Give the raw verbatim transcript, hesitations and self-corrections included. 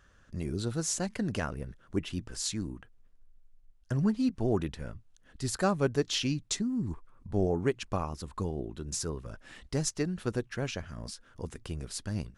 news of a second galleon which he pursued, and when he boarded her, discovered that she too bore rich bars of gold and silver, destined for the treasure house of the King of Spain.